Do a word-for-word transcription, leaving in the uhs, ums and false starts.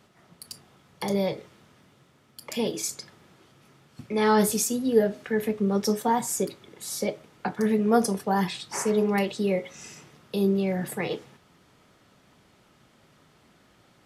and then paste. Now, as you see, you have perfect muzzle flash sit, sit a perfect muzzle flash sitting right here in your frame.